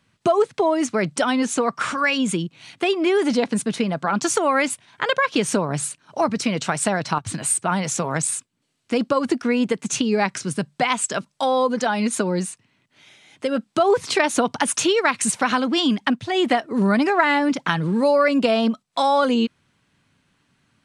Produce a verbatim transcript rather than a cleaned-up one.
Both boys were dinosaur crazy. They knew the difference between a Brontosaurus and a Brachiosaurus, or between a Triceratops and a Spinosaurus. They both agreed that the T-Rex was the best of all the dinosaurs. They would both dress up as T-Rexes for Halloween and play the running around and roaring game all evening.